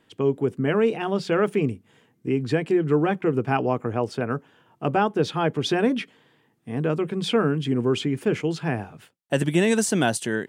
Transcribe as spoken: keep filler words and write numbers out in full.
spoke with Mary Alice Serafini, the executive director of the Pat Walker Health Center, about this high percentage and other concerns university officials have. At the beginning of the semester,